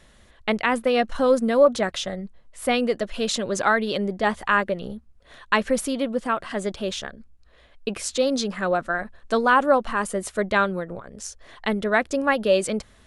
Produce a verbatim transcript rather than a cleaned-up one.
And as they opposed no objection, saying that the patient was already in the death agony, I proceeded without hesitation, exchanging, however, the lateral passes for downward ones, and directing my gaze into